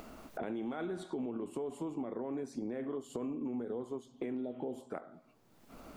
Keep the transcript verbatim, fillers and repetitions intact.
Animales como los osos marrones y negros son numerosos en la costa.